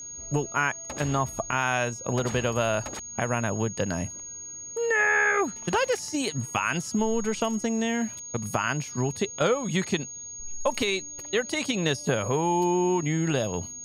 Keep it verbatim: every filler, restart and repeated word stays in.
will act enough as a little bit of a... I ran out of wood, didn't I? No! Did I just see advanced mode or something there? Advanced rotate. Oh, you can... Okay, they're taking this to a whole new level.